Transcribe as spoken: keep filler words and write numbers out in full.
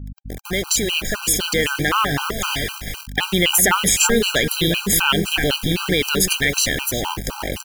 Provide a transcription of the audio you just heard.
Make to consider not I mean, it sounds true, like human fun, but you made those connections along the way.